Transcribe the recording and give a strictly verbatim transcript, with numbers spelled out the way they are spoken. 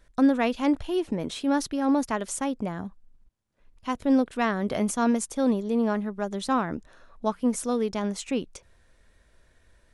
On the right-hand pavement. She must be almost out of sight now. Catherine looked round and saw Miss Tilney leaning on her brother's arm, walking slowly down the street.